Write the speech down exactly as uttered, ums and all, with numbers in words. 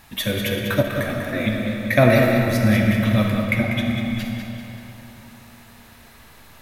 The Toto Cup campaign, Callejon was named club captain.